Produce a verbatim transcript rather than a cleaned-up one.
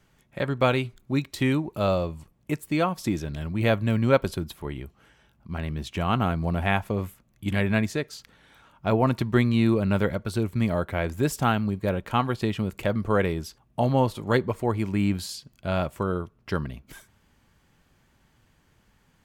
Hey everybody, week two of It's the Off Season, and we have no new episodes for you. My name is John. I'm one half of United ninety-six. I wanted to bring you another episode from the archives. This time we've got a conversation with Kevin Paredes almost right before he leaves uh, for Germany.